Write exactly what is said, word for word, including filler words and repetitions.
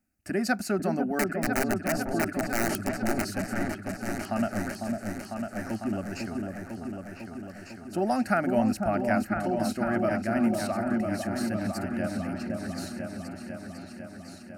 Today's episode's on the work of Hannah Arendt. I hope you love the show. So a long time ago on this podcast, we told a story about a guy named Socrates who was sentenced to death.